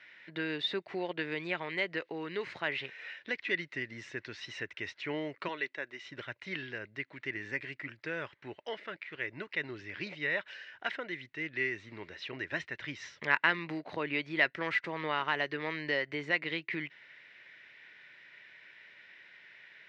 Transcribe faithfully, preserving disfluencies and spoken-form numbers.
de secours, de venir en aide aux naufragés. L'actualité, Lise, c'est aussi cette question. Quand l'État décidera-t-il d'écouter les agriculteurs pour enfin curer nos canaux et rivières afin d'éviter les inondations dévastatrices? À Hamboucre, lieu-dit la planche tournoire, à la demande des agriculteurs.